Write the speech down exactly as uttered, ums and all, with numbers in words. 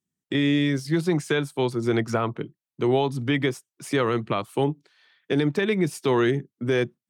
is using Salesforce as an example, the world's biggest C R M platform. And I'm telling a story that